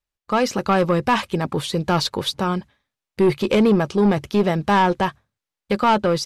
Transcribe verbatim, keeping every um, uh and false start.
Kaisla kaivoi pähkinäpussin taskustaan, pyyhki enimmät lumet kiven päältä ja kaatoi